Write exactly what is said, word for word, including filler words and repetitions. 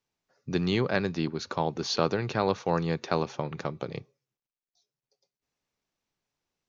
The new entity was called the Southern California Telephone Company.